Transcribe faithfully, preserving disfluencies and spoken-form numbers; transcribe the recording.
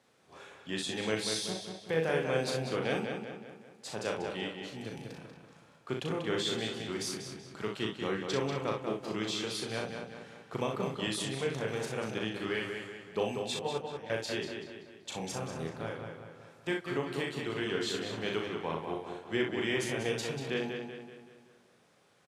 예수님을 쑥 빼닮은 성도는 찾아보기 힘듭니다. 그토록 열심히 기도했으면, 그렇게 열정을 갖고 부르짖었으면 그만큼 예수님을 닮은 사람들이 교회에 넘쳐야지 정상 아닐까요? 근데 그렇게 기도를 열심히 함에도 불구하고 왜 우리의 삶에 참된